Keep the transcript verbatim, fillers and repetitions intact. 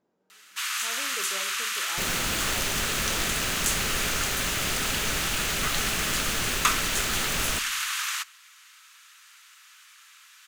Having the gumption to ask for clarification.